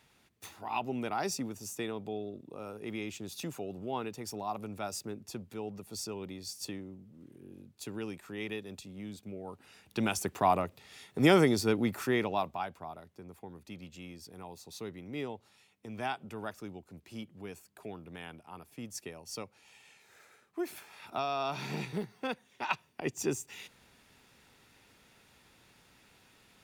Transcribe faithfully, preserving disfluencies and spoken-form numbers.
problem that I see with sustainable uh, aviation is twofold. One, it takes a lot of investment to build the facilities to to really create it and to use more domestic product. And the other thing is that we create a lot of byproduct in the form of D D Gs and also soybean meal, and that directly will compete with corn demand on a feed scale. So, uh, I just...